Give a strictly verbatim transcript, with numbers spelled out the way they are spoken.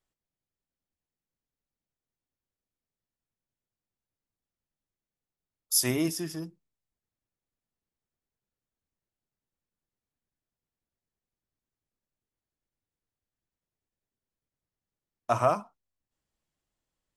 Sí, sí, sí. Ajá.